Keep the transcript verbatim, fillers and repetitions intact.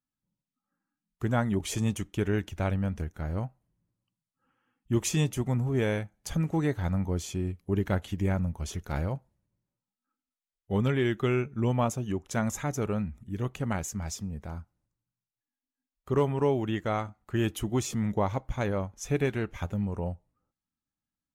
그냥 육신이 죽기를 기다리면 될까요? 육신이 죽은 후에 천국에 가는 것이 우리가 기대하는 것일까요? 오늘 읽을 로마서 육 장 사 절은 이렇게 말씀하십니다. 그러므로 우리가 그의 죽으심과 합하여 세례를 받음으로